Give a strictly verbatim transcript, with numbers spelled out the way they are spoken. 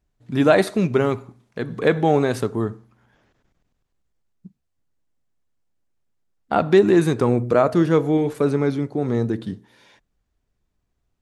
Lilás com branco. É, é bom, né, essa cor? Ah, beleza, então. O prato eu já vou fazer mais uma encomenda aqui.